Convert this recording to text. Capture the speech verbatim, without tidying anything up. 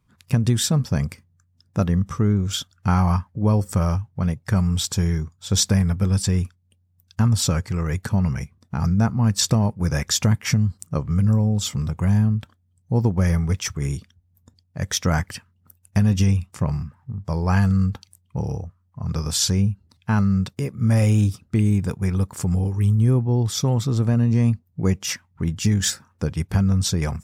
can do something that improves our welfare when it comes to sustainability and the circular economy. And that might start with extraction of minerals from the ground, or the way in which we extract energy from the land or under the sea. And it may be that we look for more renewable sources of energy, which reduce the dependency on